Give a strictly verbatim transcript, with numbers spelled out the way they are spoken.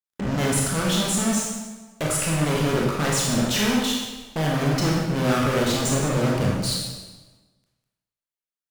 Men's consciences, excommunicated Christ from the church, and limited the operations of the Holy Ghost.